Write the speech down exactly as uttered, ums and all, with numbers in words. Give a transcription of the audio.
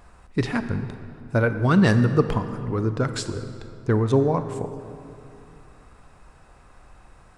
It happened that at one end of the pond where the ducks lived, there was a waterfall.